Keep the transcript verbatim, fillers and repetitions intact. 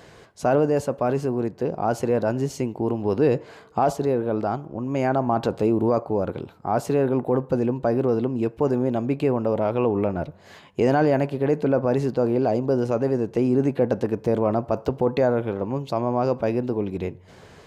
சர்வதேச பரிசு குறித்து ஆசிரியர் ரஞ்சித் சிங் கூறும்போது, ஆசிரியர்கள் தான் உண்மையான மாற்றத்தை உருவாக்குவார்கள். ஆசிரியர்கள் கொடுப்பதிலும் பகிர்வதிலும் எப்போதுமே நம்பிக்கை கொண்டவராக உள்ளனர். இதனால் எனக்கு கிடைத்துள்ள பரிசு தொகையில் ஐம்பது சதவீதத்தை இறுதிக்கட்டத்துக்கு தேர்வான பத்து போட்டியாளர்களிடமும் சமமாக பகிர்ந்து கொள்கிறேன்.